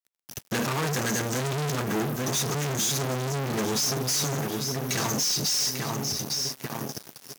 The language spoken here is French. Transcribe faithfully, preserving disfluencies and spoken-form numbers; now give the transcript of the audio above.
La parole est à Madame Valérie Rabault, pour soutenir le sous-amendement numéro sept cent quarante-six quarante-six quarante-six.